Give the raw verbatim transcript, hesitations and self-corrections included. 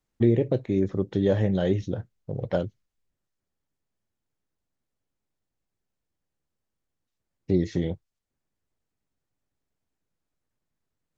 libre para que disfrute ya en la isla como tal. Sí, sí.